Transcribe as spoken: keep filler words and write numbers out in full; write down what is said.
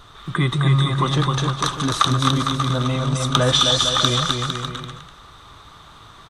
creating a new project. Let's name the name Splash Screen.